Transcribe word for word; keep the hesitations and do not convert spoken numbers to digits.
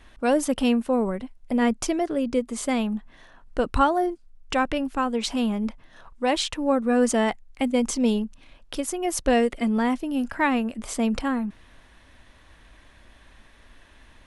Rosa came forward, and I timidly did the same, but Paula, dropping father's hand, rushed toward Rosa and then to me, kissing us both and laughing and crying at the same time.